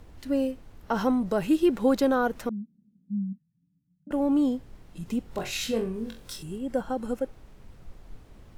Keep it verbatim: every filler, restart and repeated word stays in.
त्वे अहं बहिः भोजनार्थं करोमि इति पश्यन् खेदः भवत्।